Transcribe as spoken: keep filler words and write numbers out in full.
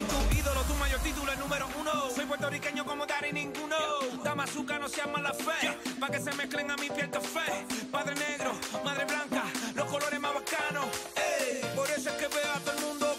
Tu ídolo, tu mayor título es número uno. Soy puertorriqueño como Dari ninguno. Dame azúcar, no seas mala fe. Pa' que se mezclen a mi piel café. Padre negro, madre blanca, los colores más bacanos. Ey, por eso es que veo a todo el mundo